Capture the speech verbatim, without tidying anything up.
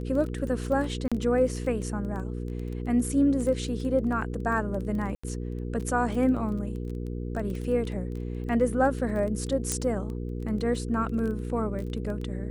He looked with a flushed and joyous face on Ralph, and seemed as if she heeded not the battle of the knights, but saw him only. But he feared her, and his love for her, and stood still, and durst not move forward to go to her.